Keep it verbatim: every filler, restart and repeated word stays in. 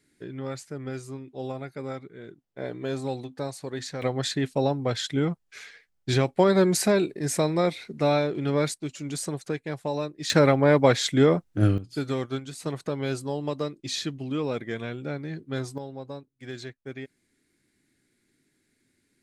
Üniversite mezun olana kadar e, e, mezun olduktan sonra iş arama şeyi falan başlıyor. Japonya'da misal insanlar daha üniversite üçüncü sınıftayken falan iş aramaya başlıyor. Evet. İşte dördüncü sınıfta mezun olmadan işi buluyorlar genelde. Hani mezun olmadan gidecekleri